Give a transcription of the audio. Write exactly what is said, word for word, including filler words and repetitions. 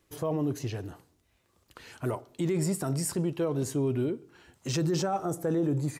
transforme en oxygène. Alors, il existe un distributeur de C O deux. J'ai déjà installé le diffuseur